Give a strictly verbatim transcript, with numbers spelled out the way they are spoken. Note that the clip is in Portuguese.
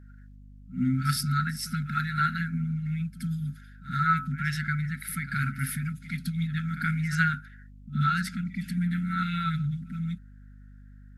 Não gosto nada de estampar nem nada muito. Ah, comprei essa camisa que foi cara. Eu prefiro porque tu me deu uma camisa básica do que tu me deu uma roupa muito